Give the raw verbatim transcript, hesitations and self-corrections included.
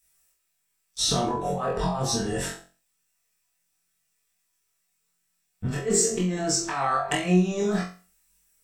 Some are quite positive. This is our aim